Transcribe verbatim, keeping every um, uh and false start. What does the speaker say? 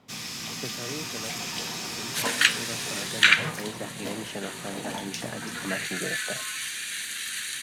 کسانی شناخته او را صاحب مدرسه ذخیره می‌شناختند و همیشه از او کمک می‌گرفتند.